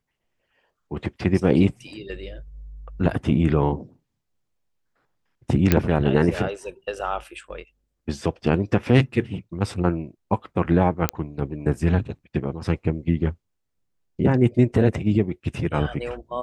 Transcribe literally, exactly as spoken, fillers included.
وتبتدي بس بقى ايه. اكيد تقيلة دي، ها؟ لا تقيلة اه. تقيلة فعلا يعني عايزة في. عايزة جهاز عافي شوية. بالظبط يعني انت فاكر مثلا اكتر لعبة كنا بننزلها كانت بتبقى مثلا كام جيجا؟ يعني اتنين تلاتة جيجا بالكتير على يعني فكرة. هم